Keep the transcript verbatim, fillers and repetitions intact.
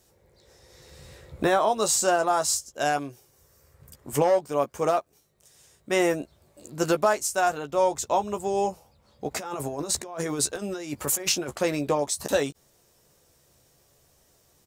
Now on this uh, last um, vlog that I put up, man, the debate started, a dog's omnivore or carnivore, and this guy who was in the profession of cleaning dogs' teeth